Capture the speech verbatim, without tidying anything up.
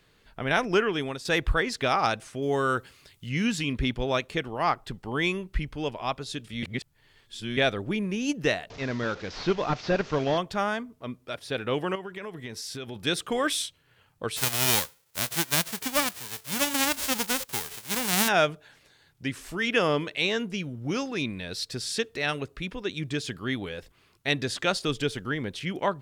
I mean, I literally want to say praise God for using people like Kid Rock to bring people of opposite views together. We need that in America. Civil. I've said it for a long time. Um, I've said it over and over again, over again. Civil discourse or civil war. That's the, that's the two options. If you don't have civil discourse, if you don't have the freedom and the willingness to sit down with people that you disagree with and discuss those disagreements, you are